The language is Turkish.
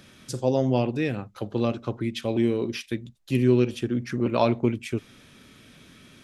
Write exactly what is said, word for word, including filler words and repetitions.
falan vardı ya. Kapılar kapıyı çalıyor işte, giriyorlar içeri, üçü böyle alkol içiyor.